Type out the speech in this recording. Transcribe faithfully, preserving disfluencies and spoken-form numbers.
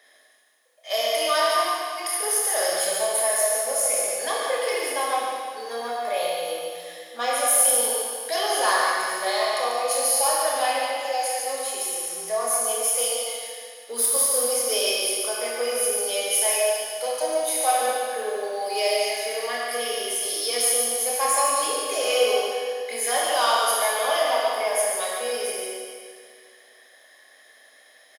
Eh, tem hora que é muito frustrante, eu confesso pra você. Não porque eles não a não aprendem, mas, assim, pelos hábitos, né. Atualmente eu só trabalho com crianças autistas, então, assim, eles têm os costumes deles e qualquer coisinha eles saem totalmente fora do prumo, e aí já vira uma crise. E, assim, você passar o dia inteiro pisando em ovos pra não levar uma criança numa crise